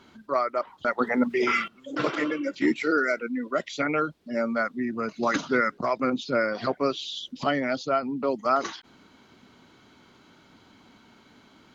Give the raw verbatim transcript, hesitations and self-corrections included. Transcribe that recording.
brought up that we're going to be looking in the future at a new rec center and that we would like the province to help us finance that and build that.